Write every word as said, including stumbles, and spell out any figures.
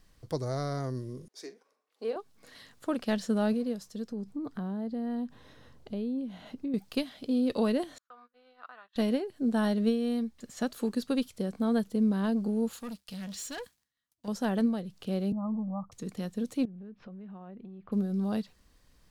På det, Siri? Ja, Folkehelsedager i Østre Toten er ei uke i året som vi arrangerer, der vi setter fokus på viktigheten av dette med god folkehelse, og så er det en markering av gode aktiviteter og tilbud som vi har i kommunen vår.